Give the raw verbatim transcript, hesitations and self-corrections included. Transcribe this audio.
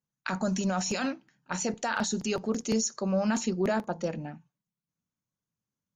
A continuación, acepta a su tío Curtis como una figura paterna.